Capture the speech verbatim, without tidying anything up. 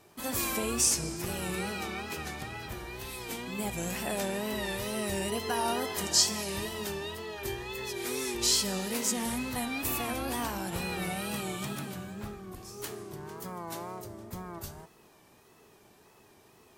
The face so near. Never heard about the change. Shoulders and then fell out of range.